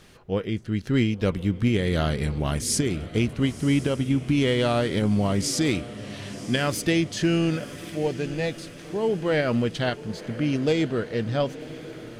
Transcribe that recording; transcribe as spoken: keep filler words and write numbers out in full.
or eight three three W B A I N Y C. eight three three W B A I N Y C. Now stay tuned for the next program, which happens to be Labor and Health